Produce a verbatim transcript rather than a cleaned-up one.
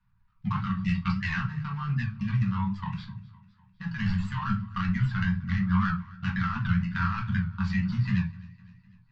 Бакалавриаты команды – люди на аутсорсе. Это режиссеры, продюсеры, гримеры, операторы, декораторы, осветители.